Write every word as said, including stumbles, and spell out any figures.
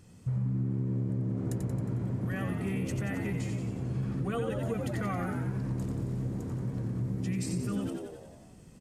Rally gauge package, well-equipped car. Jason Phillips.